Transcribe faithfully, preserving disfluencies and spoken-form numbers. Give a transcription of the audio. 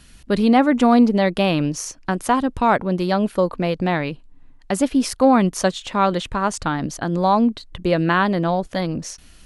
But he never joined in their games, and sat apart when the young folk made merry, as if he scorned such childish pastimes, and longed to be a man in all things.